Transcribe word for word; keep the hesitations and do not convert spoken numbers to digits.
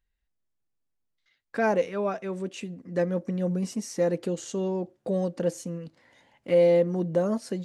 Cara, eu, eu vou te dar minha opinião bem sincera, que eu sou contra, assim, é, mudança